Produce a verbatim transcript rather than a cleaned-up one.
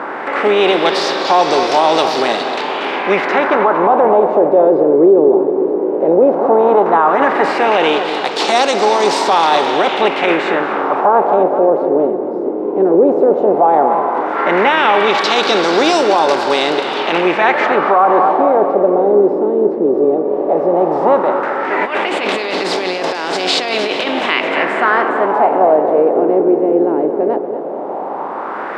created what's called the wall of wind. We've taken what Mother Nature does in real life, and we've created now in a facility a Category five replication of hurricane force winds in a research environment. And now we've taken the real wall of wind and we've actually brought it here to the Miami Science Museum as an exhibit. What this exhibit is really about is showing the impact of science and technology on everyday life. And that